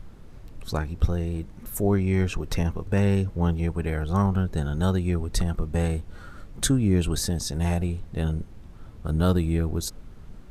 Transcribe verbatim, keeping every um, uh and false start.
It's like he played four years with Tampa Bay, one year with Arizona, then another year with Tampa Bay, two years with Cincinnati, then another year with